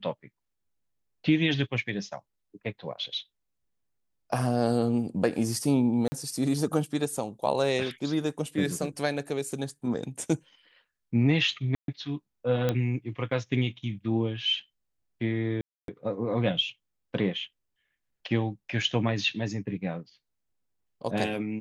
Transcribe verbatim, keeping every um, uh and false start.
tópico. Teorias da conspiração. O que é que tu achas? Ah, bem, existem imensas teorias da conspiração. Qual é a teoria da conspiração que te vai na cabeça neste momento? Neste momento, hum, eu por acaso tenho aqui duas que, aliás, três, que eu, que eu estou mais, mais intrigado. Ok. Hum,